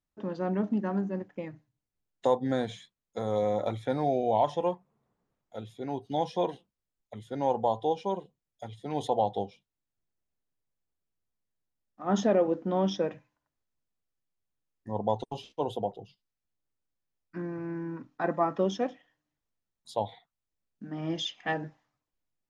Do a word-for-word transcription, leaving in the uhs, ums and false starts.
مش عرفني اتعمل سنة كام. طب ماشي، آه ألفين وعشرة، ألفين واتناشر، ألفين وأربعتاشر، ألفين وسبعتاشر. عشرة واتناشر. أربعتاشر و17. أربعتاشر. صح. ماشي حلو.